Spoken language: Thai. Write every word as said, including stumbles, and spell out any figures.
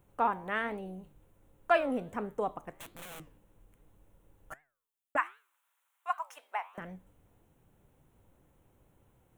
ก่อนหน้านี้ก็ยังเห็นทำตัวปกติว่าเขาคิดแบบนั้น